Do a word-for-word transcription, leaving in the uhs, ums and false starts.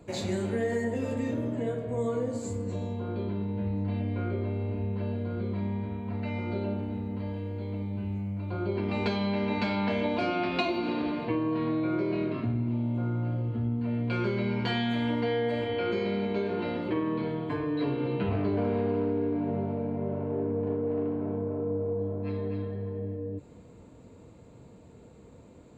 Children who do not want to sleep,